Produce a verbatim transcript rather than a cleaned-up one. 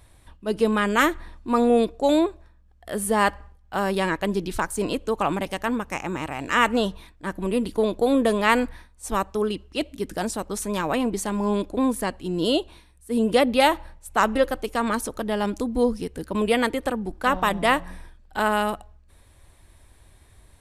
bagaimana mengungkung zat uh, yang akan jadi vaksin itu. Kalau mereka kan pakai m R N A nih, nah kemudian dikungkung dengan suatu lipid gitu kan, suatu senyawa yang bisa mengungkung zat ini sehingga dia stabil ketika masuk ke dalam tubuh gitu. Kemudian nanti terbuka oh. pada uh,